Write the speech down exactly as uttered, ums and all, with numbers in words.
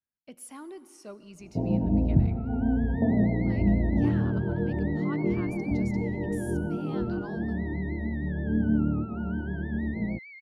It sounded so easy to me in the beginning. Like, yeah, I want to make a podcast and just expand on all the